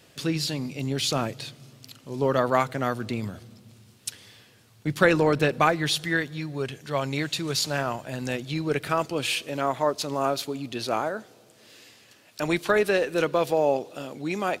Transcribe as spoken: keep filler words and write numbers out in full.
pleasing in your sight, O Lord, our rock and our redeemer. We pray, Lord, that by your Spirit you would draw near to us now and that you would accomplish in our hearts and lives what you desire. And we pray that, that above all, uh, we might